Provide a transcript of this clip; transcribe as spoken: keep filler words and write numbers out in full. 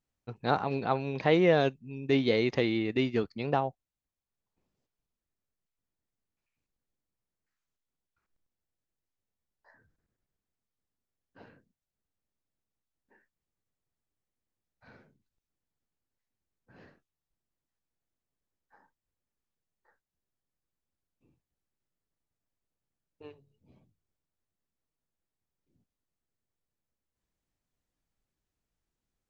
Đó, ông ông thấy ờ, đi vậy thì đi được những đâu? Ừ.